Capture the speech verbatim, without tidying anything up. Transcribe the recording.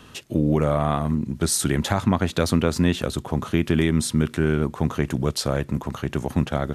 Oder bis zu dem Tag mache ich das und das nicht. Also konkrete Lebensmittel, konkrete Uhrzeiten, konkrete Wochentage.